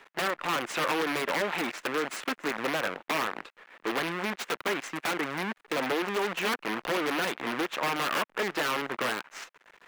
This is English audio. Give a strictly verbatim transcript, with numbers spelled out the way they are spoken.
Thereupon Sir Owen made all haste and rode swiftly to the meadow, armed. But when he reached the place, he found a youth in a moldy old jerkin pulling a knight in rich armor up and down the grass.